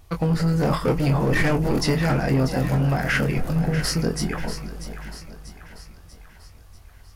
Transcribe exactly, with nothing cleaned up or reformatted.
该公司在合并后宣布，接下来要在孟买设立分公司的计划。